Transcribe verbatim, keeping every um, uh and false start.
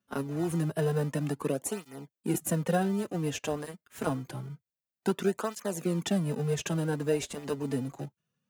a głównym elementem dekoracyjnym jest centralnie umieszczony fronton. To trójkątne zwieńczenie umieszczone nad wejściem do budynku.